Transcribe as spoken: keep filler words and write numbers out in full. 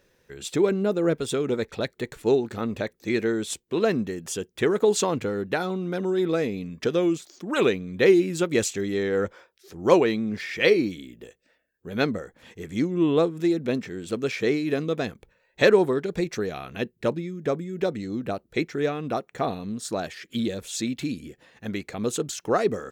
to another episode of Eclectic Full Contact Theater's splendid satirical saunter down memory lane to those thrilling days of yesteryear, Throwing Shade. Remember, if you love the adventures of the Shade and the Vamp, head over to Patreon at www.patreon.com slash EFCT and become a subscriber